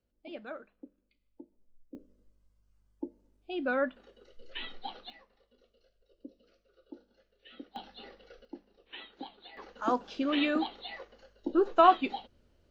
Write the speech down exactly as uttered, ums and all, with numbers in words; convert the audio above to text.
Hey, a bird. Hey, bird. I'll kill you. Who thought you...